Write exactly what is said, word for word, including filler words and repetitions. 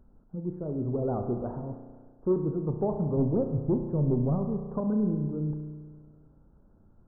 I wish I was well out of the house, for it was at the bottom of a wet ditch on the wildest common in England.